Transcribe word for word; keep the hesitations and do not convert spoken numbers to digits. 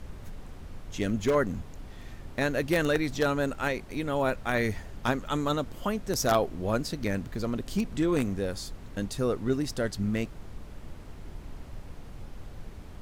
Jim Jordan. And again, ladies and gentlemen, I, you know what, I, I'm, I'm going to point this out once again because I'm going to keep doing this until it really starts making